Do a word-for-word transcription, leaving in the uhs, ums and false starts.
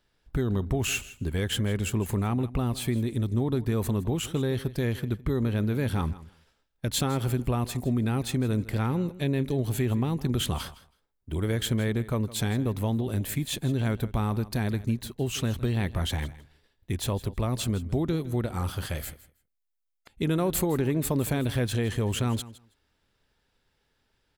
Purmerbos. De werkzaamheden zullen voornamelijk plaatsvinden in het noordelijk deel van het bos gelegen tegen de Purmerendeweg aan. Het zagen vindt plaats in combinatie met een kraan en neemt ongeveer een maand in beslag. Door de werkzaamheden kan het zijn dat wandel- en fiets- en ruiterpaden tijdelijk niet of slecht bereikbaar zijn. Dit zal ter plaatse met borden worden aangegeven. In een noodverordening van de veiligheidsregio Zaans